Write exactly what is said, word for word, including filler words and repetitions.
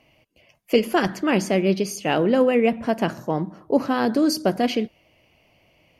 Fil-fatt Marsa rreġistraw l-ewwel rebħa tagħhom u ħadu sbatax-il